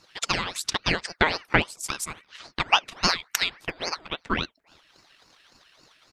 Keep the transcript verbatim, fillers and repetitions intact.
most technical processor.